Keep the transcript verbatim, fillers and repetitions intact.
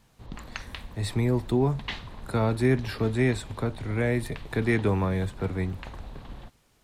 Es mīlu to, kā dzirdu šo dziesmu katru reizi, kad iedomājos par viņu.